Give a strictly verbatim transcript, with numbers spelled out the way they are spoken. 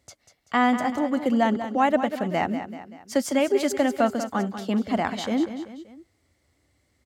And I thought we could learn quite a bit from them. So today we're just going to focus on Kim Kardashian.